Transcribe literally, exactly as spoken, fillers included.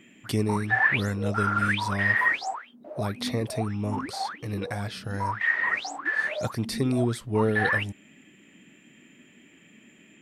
beginning where another leaves off, like chanting monks in an ashram, a continuous word of